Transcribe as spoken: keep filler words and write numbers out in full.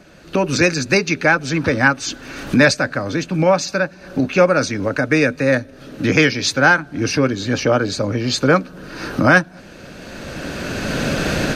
Todos eles dedicados e empenhados nesta causa. Isto mostra o que é o Brasil. Acabei até de registrar, e os senhores e as senhoras estão registrando, não é?